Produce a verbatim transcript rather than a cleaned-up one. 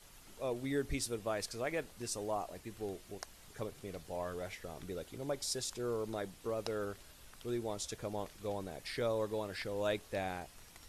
a weird piece of advice, because I get this a lot. Like, people will come up to me at a bar or restaurant and be like, you know, my sister or my brother really wants to come on, go on that show or go on a show like that.